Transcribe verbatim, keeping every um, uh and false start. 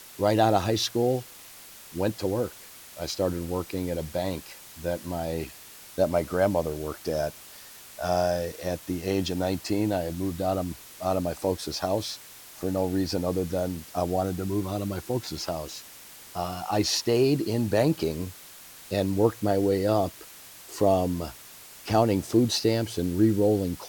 right out of high school, went to work. I started working at a bank that my that my grandmother worked at. Uh, at the age of nineteen, I had moved out of out of my folks' house for no reason other than I wanted to move out of my folks' house. Uh, I stayed in banking and worked my way up from counting food stamps and re-rolling